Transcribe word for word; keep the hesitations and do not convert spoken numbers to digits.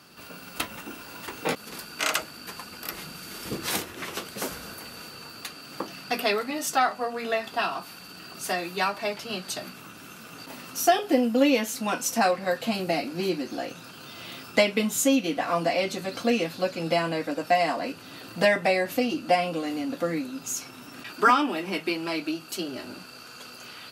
Okay, we're going to start where we left off, so y'all pay attention. Something Bliss once told her came back vividly. They'd been seated on the edge of a cliff looking down over the valley, their bare feet dangling in the breeze. Bronwyn had been maybe ten.